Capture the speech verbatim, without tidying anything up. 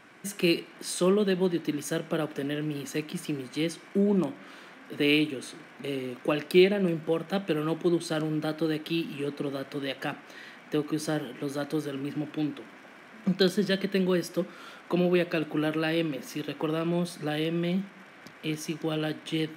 Es que solo debo de utilizar para obtener mis X y mis Y uno de ellos. Eh, cualquiera no importa, pero no puedo usar un dato de aquí y otro dato de acá. Tengo que usar los datos del mismo punto. Entonces, ya que tengo esto, ¿cómo voy a calcular la M? Si recordamos, la M es igual a Y